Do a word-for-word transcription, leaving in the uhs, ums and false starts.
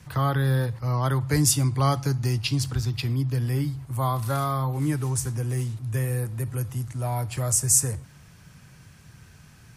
care are o pensie în plată de cincisprezece mii de lei, va avea o mie două sute de lei de, de plătit la C A S S.